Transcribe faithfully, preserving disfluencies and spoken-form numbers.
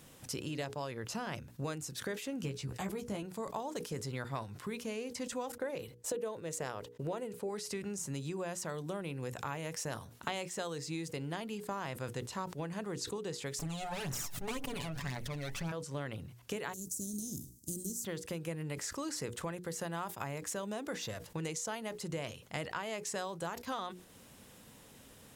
to eat up all your time. One subscription gets you everything for all the kids in your home, pre-K to twelfth grade. So don't miss out. One in four students in the U S are learning with I X L. I X L is used in ninety-five of the top one hundred school districts in the U S. Make an impact on your child's learning. Get I X L now, and listeners can get an exclusive twenty percent off I X L membership when they sign up today at I X L dot com.